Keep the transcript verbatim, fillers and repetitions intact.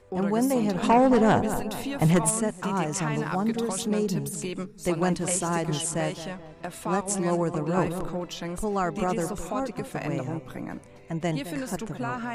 And when they had hauled it up and had set eyes on the wondrous maidens, they went aside and said, "Let's lower the rope, pull our brother part of the way up, and then cut the rope."